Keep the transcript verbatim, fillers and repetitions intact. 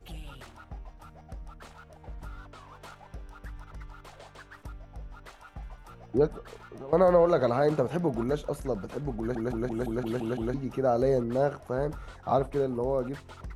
Game. يا انا انا اقول لك على حاجه، انت بتحب الجلاش اصلا، بتحب الجلاش، جلاش جلاش جلاش جلاش جلاش يجي كده عليا الناغ، فاهم؟ عارف كده اللي هو جبت